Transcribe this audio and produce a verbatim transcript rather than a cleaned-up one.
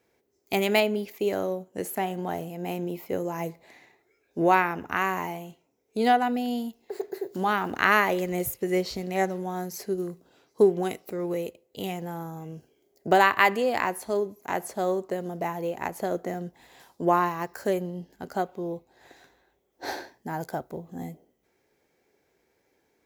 And it made me feel the same way. It made me feel like, why am I? You know what I mean? Why am I in this position? They're the ones who who went through it. And um, but I, I did. I told I told them about it. I told them why I couldn't. A couple, not a couple.